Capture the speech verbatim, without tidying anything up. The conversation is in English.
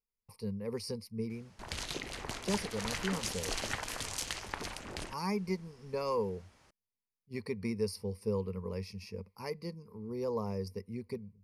often ever since meeting Jessica, my fiance. I didn't know you could be this fulfilled in a relationship. I didn't realize that you could